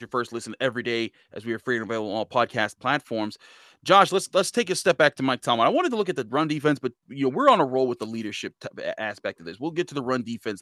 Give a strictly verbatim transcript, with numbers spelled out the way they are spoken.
your first listen every day, as we are free and available on all podcast platforms. Josh, let's let's take a step back to Mike Tomlin. I wanted to look at the run defense, but you know we're on a roll with the leadership t- aspect of this. We'll get to the run defense